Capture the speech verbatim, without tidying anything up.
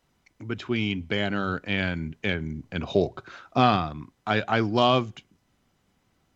between Banner and and and Hulk. Um, I I loved